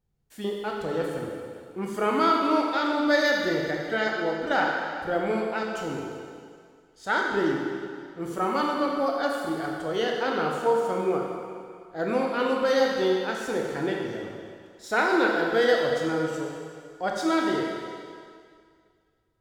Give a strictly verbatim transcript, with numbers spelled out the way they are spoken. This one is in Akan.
fi atoye fam. Mframa no ano bɛyɛ den kakra wɔ bra prɛmo atom. Saa bere mframa no bɛbɔ afiri atoye anafo fam a ɛno ano bɛyɛ den asene kane deɛ. Saa na ɛbɛyɛ ɔkyena nso. Ɔkyena deɛ